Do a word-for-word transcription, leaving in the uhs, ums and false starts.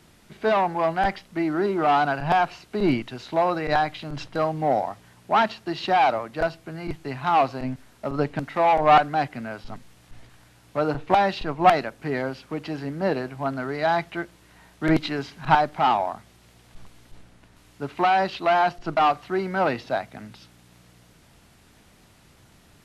The film will next be rerun at half speed to slow the action still more. Watch the shadow just beneath the housing of the control rod mechanism, where the flash of light appears, which is emitted when the reactor reaches high power. The flash lasts about three milliseconds.